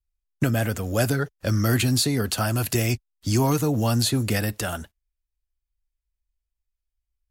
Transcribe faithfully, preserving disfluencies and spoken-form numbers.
No matter the weather, emergency, or time of day, you're the ones who get it done.